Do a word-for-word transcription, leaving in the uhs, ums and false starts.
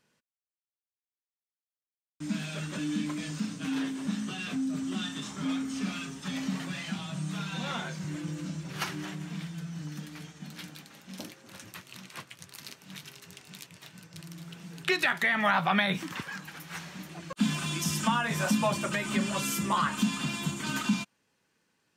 Get that camera off of me! These smarties are supposed to make you more smart.